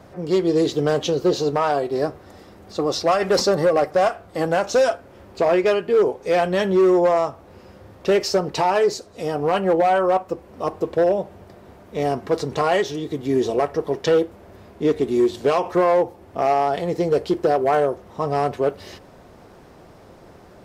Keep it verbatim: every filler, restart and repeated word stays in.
I give you these dimensions. This is my idea. So we'll slide this in here like that, and that's it. That's all you got to do. And then you uh, take some ties and run your wire up the up the pole, and put some ties. You could use electrical tape. You could use Velcro. Uh, anything to keep that wire hung onto it.